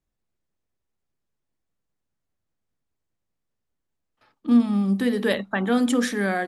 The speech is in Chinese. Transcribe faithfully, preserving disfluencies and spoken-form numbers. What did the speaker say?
嗯，对对对，反正就是